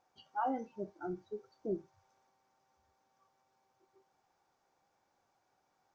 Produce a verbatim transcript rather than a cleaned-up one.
Strahlenschutz-Anzug zu.